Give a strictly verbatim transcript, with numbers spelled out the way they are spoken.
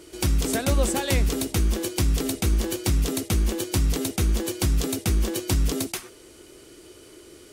Saludos, Ale.